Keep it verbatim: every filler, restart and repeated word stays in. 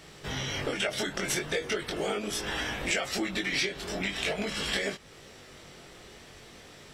Eu já fui presidente oito anos, já fui dirigente político há muito tempo.